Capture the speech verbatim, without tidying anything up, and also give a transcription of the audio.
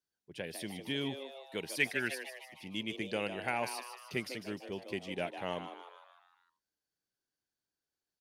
which I assume you do. Go to Sinkers. If you need anything done on your house, Kingston Group, build K G dot com.